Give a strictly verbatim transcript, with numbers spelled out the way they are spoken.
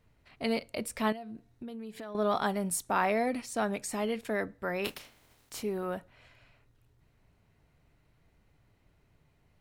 And it, it's kind of made me feel a little uninspired. So I'm excited for a break to